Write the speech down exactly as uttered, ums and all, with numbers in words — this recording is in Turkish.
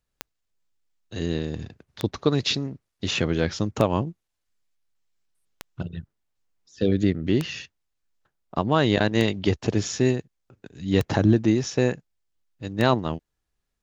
Ee, tutkun için iş yapacaksın, tamam. Hani sevdiğim bir iş. Ama yani getirisi yeterli değilse e, ne anlamı?